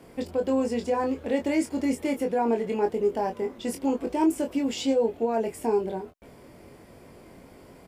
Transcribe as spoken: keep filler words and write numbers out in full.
După douăzeci de ani, retrăiesc cu tristețe dramele de maternitate și spun, puteam să fiu și eu cu Alexandra.